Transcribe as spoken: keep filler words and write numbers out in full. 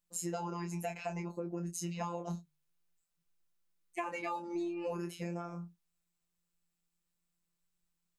记得我都已经在看那个回国的机票了，假的要命！我的天呐！